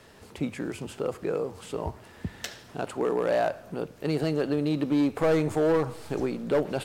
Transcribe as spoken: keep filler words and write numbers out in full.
teachers and stuff go. So that's where we're at. But anything that we need to be praying for that we don't necessarily